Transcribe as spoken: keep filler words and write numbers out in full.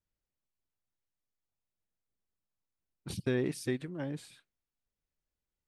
Sei, sei demais.